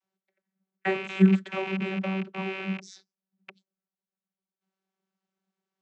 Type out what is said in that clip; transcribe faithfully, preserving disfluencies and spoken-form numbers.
And you've told me about moments